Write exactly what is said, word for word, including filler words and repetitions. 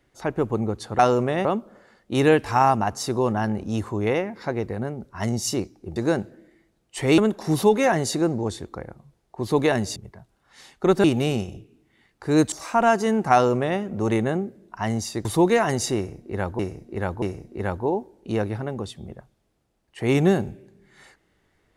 살펴본 것처럼 다음에 일을 다 마치고 난 이후에 하게 되는 안식, 즉은 죄인은 구속의 안식은 무엇일까요? 구속의 안식입니다. 그렇다니 그 사라진 다음에 누리는 안식, 구속의 안식이라고 이라고, 이라고 이야기하는 것입니다. 죄인은